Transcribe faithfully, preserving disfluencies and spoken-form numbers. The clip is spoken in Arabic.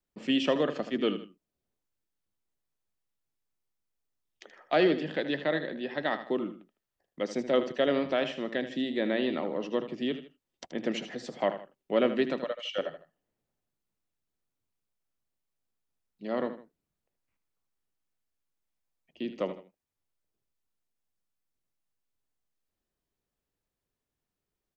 في شجر ففي ظل. ايوه دي خ... دي خارج دي حاجه على الكل. بس انت لو بتتكلم ان انت عايش في مكان فيه جناين او اشجار كتير، انت مش هتحس بحر ولا في بيتك ولا في الشارع. يا رب. اكيد طبعا.